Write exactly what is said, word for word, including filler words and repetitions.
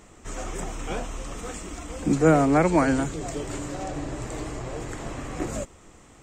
Да, нормально.